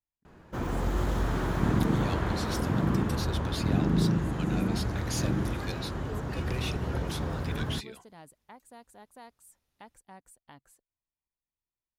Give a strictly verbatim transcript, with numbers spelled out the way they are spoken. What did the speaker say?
Hi ha unes estalactites espacials anomenades excèntriques que creixen en qualsevol direcció.